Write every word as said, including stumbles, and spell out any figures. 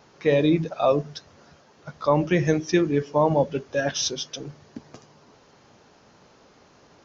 carried out a comprehensive reform of the tax system.